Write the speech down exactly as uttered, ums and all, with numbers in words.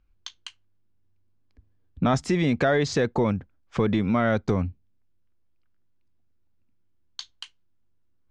Na Stephen carry second for the marathon.